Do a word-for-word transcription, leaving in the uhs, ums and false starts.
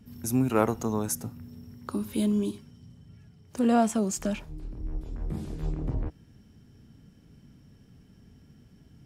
Es muy raro todo esto. Confía en mí. Tú le vas a gustar.